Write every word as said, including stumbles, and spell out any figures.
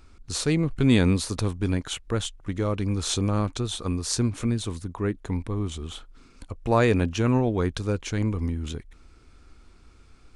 The same opinions that have been expressed regarding the sonatas and the symphonies of the great composers apply in a general way to their chamber music.